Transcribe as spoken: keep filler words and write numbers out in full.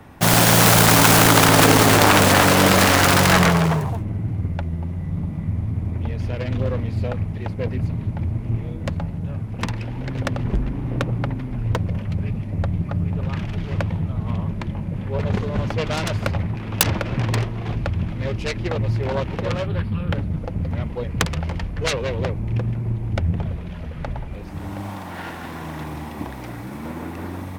Mjesta Rengoro mi sa trideset peticom. U odnosu na ono sve danas. Neočekivano si ovako. Levo, levo, levo. Nemam pojma. Levo, levo, levo.